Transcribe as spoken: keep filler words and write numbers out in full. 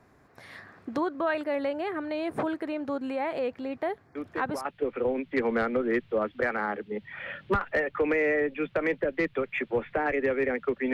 दूध बॉईल कर लेंगे। हमने ये फुल क्रीम दूध लिया है एक litre. Tutti e quattro pronti, come hanno detto, a sbranarmi. Ma eh, come giustamente ha detto, ci può stare di avere anche opinioni